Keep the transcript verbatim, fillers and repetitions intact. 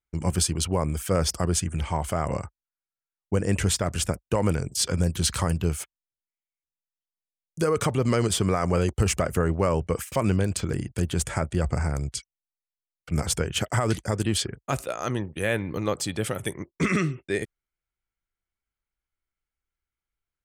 obviously was won, the first, I was even half hour, went in to establish that dominance and then just kind of, there were a couple of moments from Milan where they pushed back very well, but fundamentally they just had the upper hand from that stage. How did, how did you see it? I, th- I mean, yeah, not too different. I think the